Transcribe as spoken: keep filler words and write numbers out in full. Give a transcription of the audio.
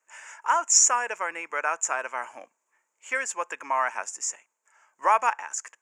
outside of our neighborhood, outside of our home. Here is what the Gemara has to say. Rabbah asked,